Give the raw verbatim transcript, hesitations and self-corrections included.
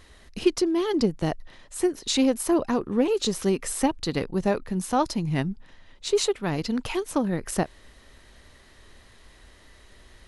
He demanded that, since she had so outrageously accepted it without consulting him, she should write and cancel her acceptance.